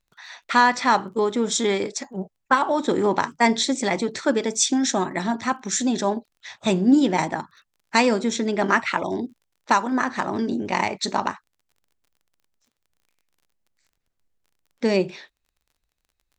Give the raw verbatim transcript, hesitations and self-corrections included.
它差不多就是差五八欧左右吧，但吃起来就特别的清爽，然后它不是那种很腻歪的。还有就是那个马卡龙，法国的马卡龙你应该知道吧？对，